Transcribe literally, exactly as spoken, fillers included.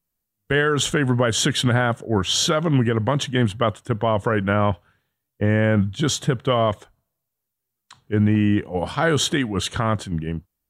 Bears favored by six and a half or seven. We got a bunch of games about to tip off right now. And just tipped off in the Ohio State-Wisconsin game.